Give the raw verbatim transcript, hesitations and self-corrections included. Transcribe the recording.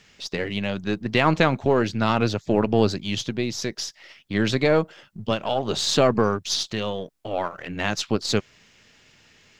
there. You know, the, the downtown core is not as affordable as it used to be six years ago, but all the suburbs still are. And that's what's so